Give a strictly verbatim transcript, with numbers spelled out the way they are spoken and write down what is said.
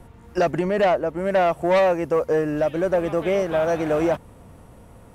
La primera, la primera jugada, que to la pelota que toqué, la verdad que lo vi a